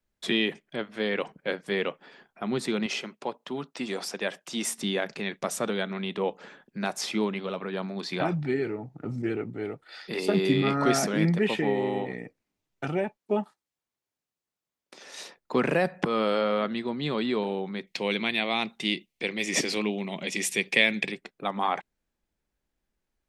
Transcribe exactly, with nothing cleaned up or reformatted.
Sì, è vero, è vero. La musica unisce un po' tutti, ci sono stati artisti anche nel passato che hanno unito nazioni con la propria È musica vero, è vero, è vero. Senti, e ma questo veramente è proprio... invece rap? Col rap, eh, amico mio, io metto le mani avanti, per me esiste solo uno, esiste Kendrick Lamar.